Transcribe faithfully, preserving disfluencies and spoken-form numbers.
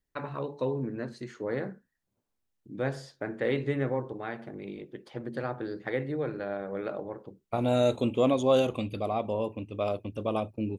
أنا باحاول أقوّي من نَفْسي شوية، بس فأنت إيه الدنيا برضه معاك، يعني بتحب تلعب الحاجات دي والّا والّا لأ برضه؟ انا كنت وانا صغير كنت بلعبها اه كنت بقى كنت بلعب كونج